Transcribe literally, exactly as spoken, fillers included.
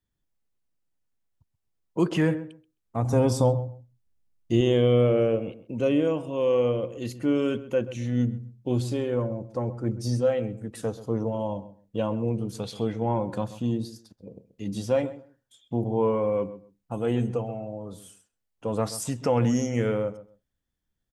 Ok, intéressant. Et euh, d'ailleurs, euh, est-ce que tu as dû bosser en tant que design, vu que ça se rejoint, il y a un monde où ça se rejoint, graphiste euh, et design, pour euh, travailler dans, dans un site en ligne? euh,